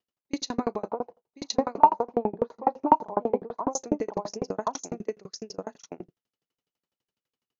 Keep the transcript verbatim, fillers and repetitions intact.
Би чамайг бодоод би чамайг бодоод нэгдүгээр сургуулийн онц дүнтэй төгссөн зураалч дүнтэй төгссөн зураалч хүн.